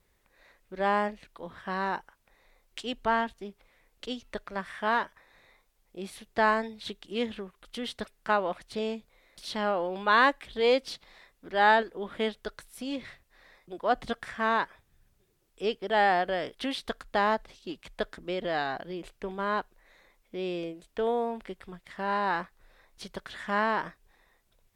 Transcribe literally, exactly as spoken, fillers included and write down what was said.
bral k'oja' k'i parte k'ey taq laj ja' y sutan xik'ij chux taq q'ab' aqche' xa omak reech b'ral ujeer taq tziij k'ot riq ja' ek'ra' ra chux taq taat ki'ktaq b'eer ri rtomaab' ri toom kikmakja' chi taq rja'